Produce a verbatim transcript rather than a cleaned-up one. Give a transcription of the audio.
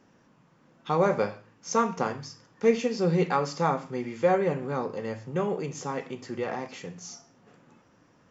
However, sometimes patients who hate our staff may be very unwell and have no insight into their actions.